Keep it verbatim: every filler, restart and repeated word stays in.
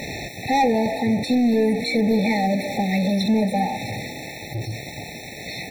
Paula continued to be held by his mother.